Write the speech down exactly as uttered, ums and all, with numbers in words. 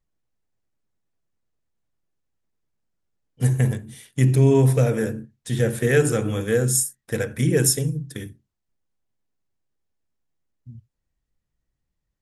E tu, Flávia, tu já fez alguma vez terapia, assim? Tu-